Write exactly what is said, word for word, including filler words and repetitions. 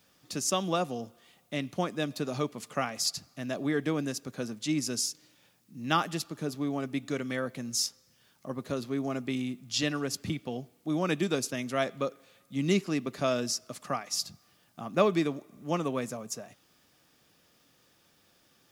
to some level and point them to the hope of Christ, and that we are doing this because of Jesus, not just because we want to be good Americans or because we want to be generous people. We want to do those things, right? But uniquely because of Christ. Um, that would be the one of the ways I would say.